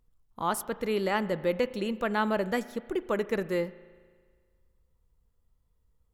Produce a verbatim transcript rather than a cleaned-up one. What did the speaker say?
ஆஸ்பத்திரியில அந்த பெட்டை கிளீன் பண்ணாம இருந்தா எப்படி படுக்கிறது?